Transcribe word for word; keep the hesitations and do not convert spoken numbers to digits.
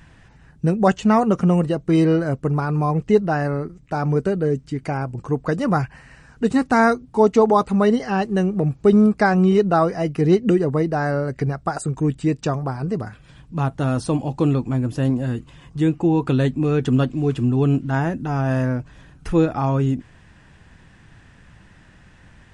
នឹងបោះឆ្នោតនៅក្នុងរយៈពេលប៉ុន្មានម៉ោងទៀតដែលតាមមើលទៅដូចជាការបង្ក្រប់កាច់ទេបាទដូច្នេះតើកោជបថ្មីនេះអាចនឹងបំពេញការងារដោយឯករាជ្យដោយអ្វីដែលគណៈបកសង្គ្រោះជាតិចង់បានទេបាទបាទសូមអរគុណលោកម៉ែនកំសែងយើងគួរកលេចមើលចំណុចមួយចំនួនដែរដែលធ្វើឲ្យ